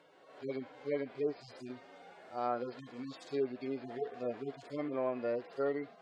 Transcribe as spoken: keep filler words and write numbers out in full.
Having, having places to, uh, there's information too. You can use the, the vehicle terminal on the X thirty.